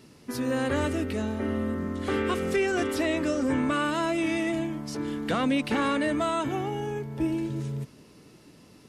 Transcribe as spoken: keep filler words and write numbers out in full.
To that other guy, I feel a tingle in my ears, got me counting my heartbeat.